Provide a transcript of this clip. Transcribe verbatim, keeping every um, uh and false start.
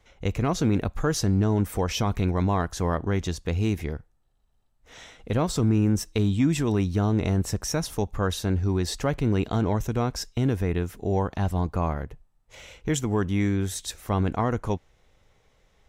It can also mean a person known for shocking remarks or outrageous behavior. It also means a usually young and successful person who is strikingly unorthodox, innovative, or avant-garde. Here's the word used from an article.